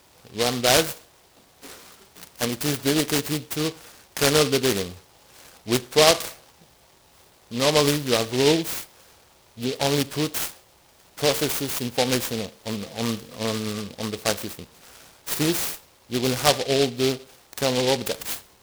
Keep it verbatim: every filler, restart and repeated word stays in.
run that, and it is dedicated to kernel debugging. With prop, normally you have rules, you only put processes information on, on, on, on the file system. Sys, you will have all the kernel objects.